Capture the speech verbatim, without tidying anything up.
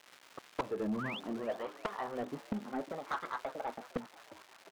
Unter der Nummer hundertsechzehn hundertsiebzehn erreicht ihr eine Karte abwechselnd weiterzugehen.